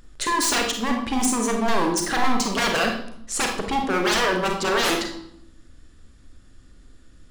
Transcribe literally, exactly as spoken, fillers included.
Two such good pieces of news coming together set the people wild with delight.